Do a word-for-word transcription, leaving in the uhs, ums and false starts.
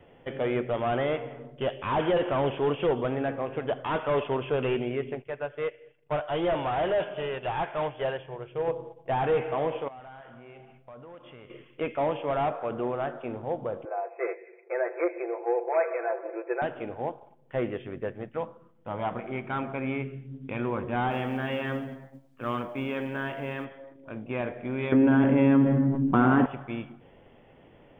कहीए प्रमाणे के आ जયારે cow छोड़शो बंनेना cow छोड़ आ काउ छोड़शो रहीने ए संख्या थशे पण अहींया माइनस छे એટલે आ काउंस जયારે छोड़शो त्यारे काउंसवाळा जे पदो छे ए काउंसवाळा पदोना चिन्हो बदलाशे एना जे चिन्हो होय एना विरुद्धना चिन्हो થઈ જશે વિદ્યાર્થી મિત્રો। તો હવે આપણે એ કામ કરીએ પહેલું હજાર એમ ના એમ ત્રણ પી એમ ના એમ અગિયાર ક્યુ એમ ના એમ પાંચ પી